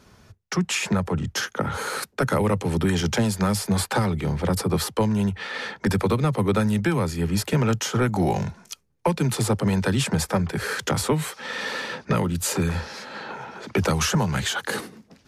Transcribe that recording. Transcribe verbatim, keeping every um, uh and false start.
Czuć na policzkach. Taka aura powoduje, że część z nas nostalgią wraca do wspomnień, gdy podobna pogoda nie była zjawiskiem, lecz regułą. O tym, co zapamiętaliśmy z tamtych czasów, na ulicy pytał Szymon Majchrzak.